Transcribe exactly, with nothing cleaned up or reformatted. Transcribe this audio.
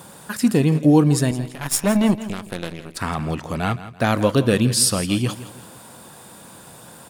وقتی داریم غر میزنیم که اصلا نمیتونم فلانی رو تحمل کنم، در واقع داریم سایه